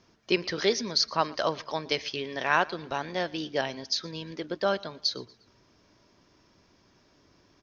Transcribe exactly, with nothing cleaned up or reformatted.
Dem Tourismus kommt aufgrund der vielen Rad- und Wanderwege eine zunehmende Bedeutung zu.